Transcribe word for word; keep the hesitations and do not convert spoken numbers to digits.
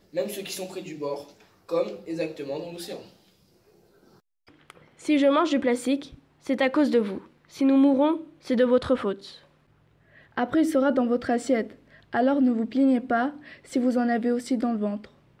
même ceux qui sont près du bord, comme exactement dans l'océan. Si je mange du plastique, c'est à cause de vous. Si nous mourons, c'est de votre faute. Après, il sera dans votre assiette. Alors ne vous plaignez pas si vous en avez aussi dans le ventre.